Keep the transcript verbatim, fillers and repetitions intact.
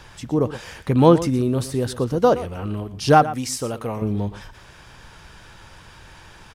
Sicuro che molti dei nostri ascoltatori avranno già visto l'acronimo